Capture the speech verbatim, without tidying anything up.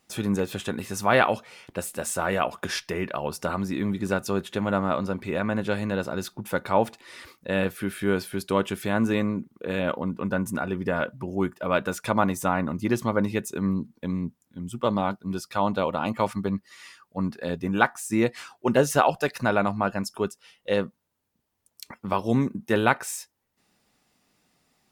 für den selbstverständlich. Das war ja auch, das, das sah ja auch gestellt aus. Da haben sie irgendwie gesagt, so, jetzt stellen wir da mal unseren P R-Manager hin, der das alles gut verkauft äh, für, für, fürs deutsche Fernsehen äh, und, und dann sind alle wieder beruhigt. Aber das kann man nicht sein. Und jedes Mal, wenn ich jetzt im, im, im Supermarkt, im Discounter oder einkaufen bin und äh, den Lachs sehe, und das ist ja auch der Knaller nochmal ganz kurz, äh, warum der Lachs